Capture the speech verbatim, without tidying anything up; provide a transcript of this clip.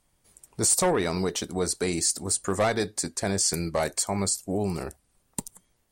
The story on which it was based was provided to Tennyson by Thomas Woolner.